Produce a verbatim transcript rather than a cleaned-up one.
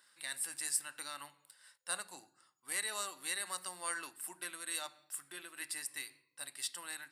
cancel చేసినట్టుగాను, తనకు వేరే వేరే మతం వాళ్ళు ఫుడ్ డెలివరీ ఫుడ్ డెలివరీ చేస్తే తనకి ఇష్టం లేనట్టు